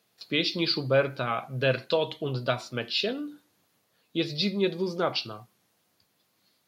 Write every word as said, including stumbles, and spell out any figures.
w pieśni Schuberta Der Tod und das Mädchen jest dziwnie dwuznaczna.